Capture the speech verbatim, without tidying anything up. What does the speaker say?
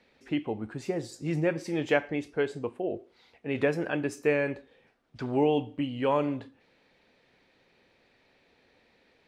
people because he has he's never seen a Japanese person before, and he doesn't understand the world beyond